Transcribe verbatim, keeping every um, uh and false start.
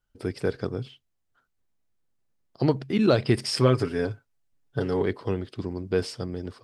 Buradakiler kadar. Ama illaki etkisi vardır ya. Hani o ekonomik durumun beslenmeni